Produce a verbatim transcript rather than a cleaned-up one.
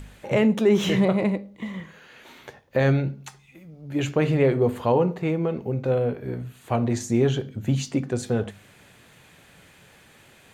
Endlich. ähm, wir sprechen ja über Frauenthemen und da äh, fand ich sehr wichtig, dass wir natürlich